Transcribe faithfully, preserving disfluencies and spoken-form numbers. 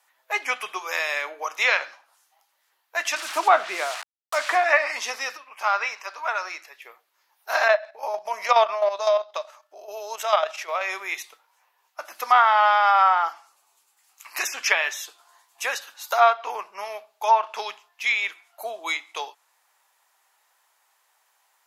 E giunto dove un guardiano. E ci ha detto, guardia, ma che c'è tutta la ditta, dov'è la ditta? Cioè? Eh, oh, buongiorno, dottore, oh, saccio, hai visto? Ha detto, ma che è successo? C'è stato un cortocircuito.